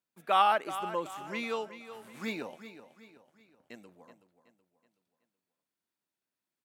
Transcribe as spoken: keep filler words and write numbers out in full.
of God is the most real, real in the world.